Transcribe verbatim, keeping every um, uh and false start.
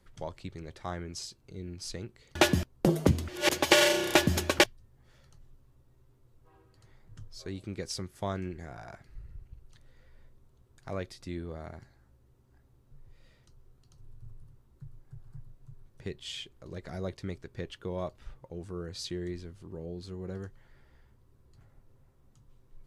while keeping the time in, in sync. So you can get some fun, uh, I like to do uh, pitch, like I like to make the pitch go up over a series of rolls or whatever.